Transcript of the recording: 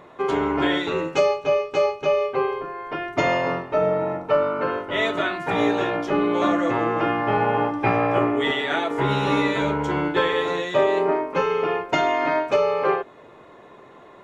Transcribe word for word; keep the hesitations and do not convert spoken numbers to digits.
me. If I'm feeling tomorrow the way I feel today.